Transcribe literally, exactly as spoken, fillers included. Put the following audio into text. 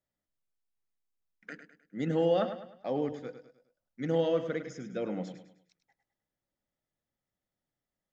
مين هو اول ف... مين هو اول فريق كسب الدوري المصري؟